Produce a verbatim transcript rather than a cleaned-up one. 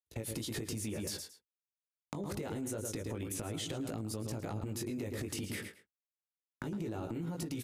heftig kritisiert. Auch der Einsatz der Polizei stand am Sonntagabend in der Kritik. Eingeladen hatte die